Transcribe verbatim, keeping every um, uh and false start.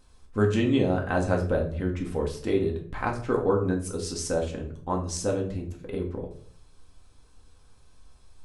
Virginia, as has been heretofore stated, passed her ordinance of secession on the seventeenth of April.